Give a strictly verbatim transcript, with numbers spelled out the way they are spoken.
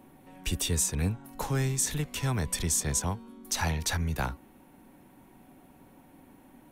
비티에스는 코웨이 슬립 케어 매트리스에서 잘 잡니다.